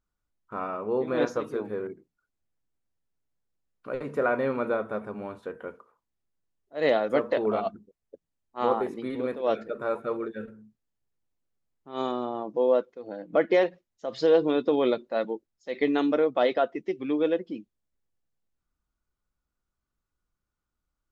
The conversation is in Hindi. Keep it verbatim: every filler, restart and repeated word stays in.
हाँ, वो क्यों, मेरा ऐसे सबसे क्यों? फेवरेट। भाई चलाने में मजा आता था मॉन्स्टर ट्रक। अरे यार बट, सबको उड़ाता था। बहुत हाँ नहीं स्पीड वो में तो बात है। चलाता था, सब उड़ जाता। हाँ वो बात तो है, बट यार सबसे बेस्ट मुझे तो वो लगता है, वो सेकंड नंबर पे बाइक आती थी ब्लू कलर की।